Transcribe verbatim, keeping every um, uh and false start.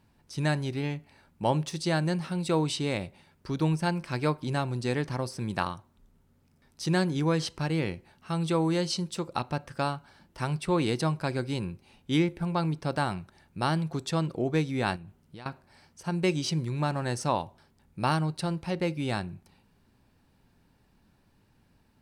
지난 일 일 멈추지 않는 항저우시의 부동산 가격 인하 문제를 다뤘습니다. 지난 이월 십팔일 항저우의 신축 아파트가 당초 예정 가격인 일 평방미터당 만 구천오백 위안, 약 삼백이십육만 원에서 만 오천팔백 위안,